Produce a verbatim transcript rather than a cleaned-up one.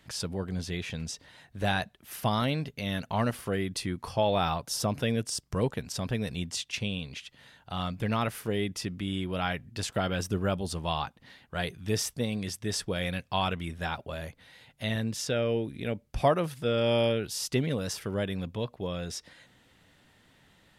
of organizations that find and aren't afraid to call out something that's broken, something that needs changed. Um, they're not afraid to be what I describe as the rebels of ought, right? This thing is this way and it ought to be that way. And so, you know, part of the stimulus for writing the book was